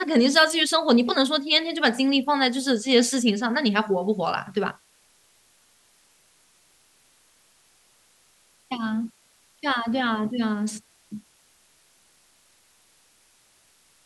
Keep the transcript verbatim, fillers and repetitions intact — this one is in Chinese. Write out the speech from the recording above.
那肯定是要继续生活，你不能说天天就把精力放在就是这些事情上，那你还活不活了，对吧？对啊，对啊，对啊，对啊，